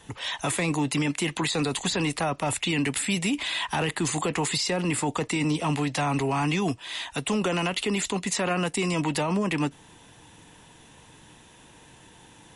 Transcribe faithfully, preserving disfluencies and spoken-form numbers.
afaingo dimy amby telopolo isanjato kosa ny taham-pahavitrihan'ireo mpifidy araka vokatra ofisialy ny voaka teny Ambohida androany io. Tonga nanatrika ny fotoam-pitsarana teny Ambohida moa Andriamanitra